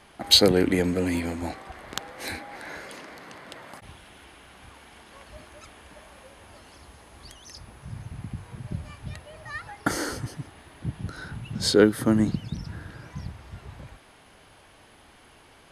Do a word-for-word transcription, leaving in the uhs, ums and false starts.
Absolutely unbelievable. So funny.